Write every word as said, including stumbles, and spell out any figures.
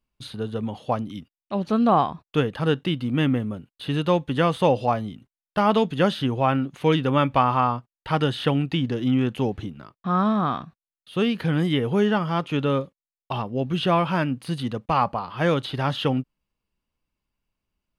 时的人们欢迎哦，真的哦？对，他的弟弟妹妹们其实都比较受欢迎，大家都比较喜欢弗里德曼巴哈他的兄弟的音乐作品啊啊，所以可能也会让他觉得啊，我必须要和自己的爸爸还有其他兄弟